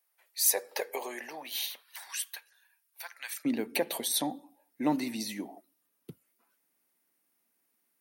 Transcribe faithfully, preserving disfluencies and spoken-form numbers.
sept rue Louis Proust, vingt-neuf mille quatre cents Landivisiau